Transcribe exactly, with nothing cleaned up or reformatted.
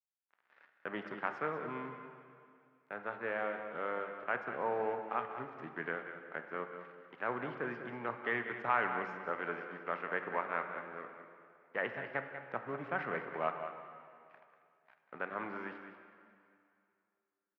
Dann bin ich zur Kasse und dann sagte er, äh, dreizehn Euro achtundfünfzig bitte. Also, ich glaube nicht, dass ich Ihnen noch Geld bezahlen muss, dafür, dass ich die Flasche weggebracht habe. Also, ja, ich sag, ich habe doch nur die Flasche weggebracht. Und dann haben sie sich